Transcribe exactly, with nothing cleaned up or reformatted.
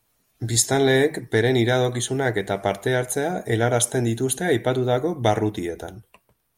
Biztanleek beren iradokizunak eta parte-hartzea helarazten dituzte aipatutako barrutietan.